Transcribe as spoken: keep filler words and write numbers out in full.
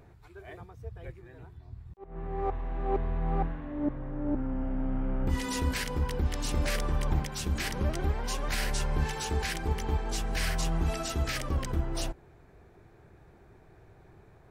అందరికీ నమస్తే, thank you.